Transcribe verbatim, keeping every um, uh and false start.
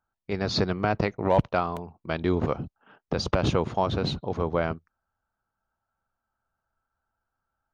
In a cinematic drop-down maneuver, the Special Forces overwhelm